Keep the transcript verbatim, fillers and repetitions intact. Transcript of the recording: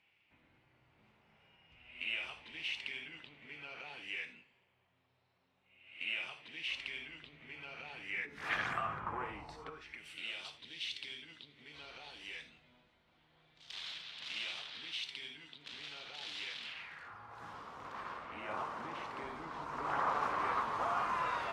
Ihr habt nicht genügend Mineralien. Ihr habt nicht genügend Mineralien. Upgrade durchgeführt. Ihr habt nicht genügend Mineralien. Ihr habt nicht genügend Mineralien. Ihr habt nicht genügend Mineralien.